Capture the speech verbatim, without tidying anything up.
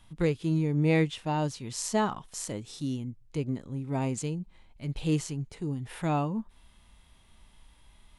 "Breaking your marriage vows yourself," said he, indignantly rising and pacing to and fro.